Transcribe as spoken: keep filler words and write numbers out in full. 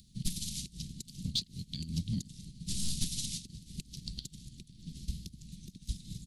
Let's look down here.